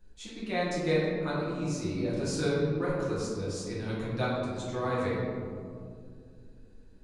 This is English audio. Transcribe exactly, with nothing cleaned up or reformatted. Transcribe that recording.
She began to get uneasy at a certain recklessness in her conductor's driving.